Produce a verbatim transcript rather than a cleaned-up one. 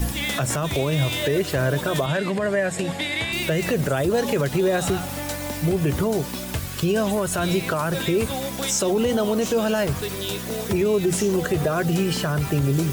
असां पोएं हफ़्ते शहर खां ॿाहिरि घुमण वियासीं त हिकु ड्राइवर खे वठी वियासीं। मूं ॾिठो कीअं हो असांजी कार खे सवले नमूने पियो हलाए। इहो ॾिसी मूंखे ॾाढी शांती मिली।